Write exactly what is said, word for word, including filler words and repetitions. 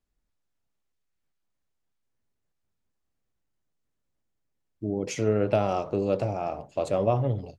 我知大哥大，好像忘了。